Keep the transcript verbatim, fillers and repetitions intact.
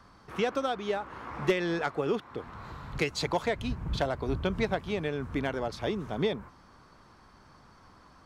Decía todavía del acueducto, que se coge aquí, o sea, el acueducto empieza aquí en el Pinar de Balsaín también.